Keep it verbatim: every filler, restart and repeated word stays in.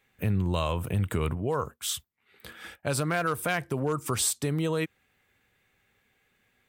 in love and good works. As a matter of fact, the word for stimulate